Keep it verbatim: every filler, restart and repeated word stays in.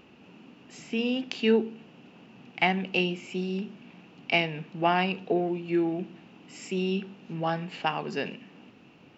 C Cube M A C and Y O U C one thousand